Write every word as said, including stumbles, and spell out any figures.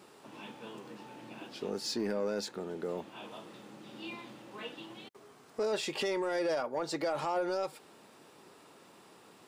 So let's see how that's going to go. Well, she came right out. Once it got hot enough,